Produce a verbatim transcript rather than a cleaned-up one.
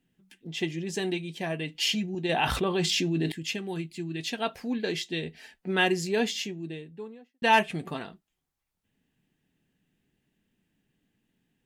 چجوری زندگی کرده، کی بوده، اخلاقش چی بوده، تو چه محیطی بوده، چقدر پول داشته، مریضیاش چی بوده، دنیاش درک میکنم.